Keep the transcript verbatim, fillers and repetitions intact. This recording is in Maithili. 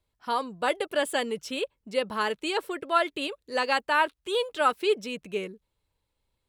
हम बड्ड प्रसन्न छी जे भारतीय फुटबॉल टीम लगातार तीन ट्रॉफी जीत गेल।